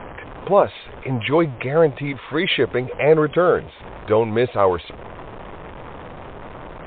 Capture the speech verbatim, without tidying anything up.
Plus, enjoy guaranteed free shipping and returns. Don't miss our